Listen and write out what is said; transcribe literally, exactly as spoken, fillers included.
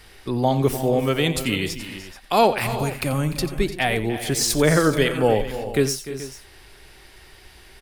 longer form of interviews. Oh, and we're going to be able to swear a bit more because